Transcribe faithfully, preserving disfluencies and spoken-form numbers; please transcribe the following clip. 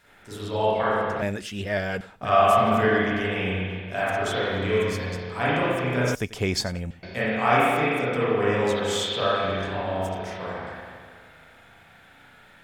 This was all part of the plan that she had uh, from the very beginning after starting to deal with these things. I don't think that's the case anymore. And I think that the rails are starting to come off the track.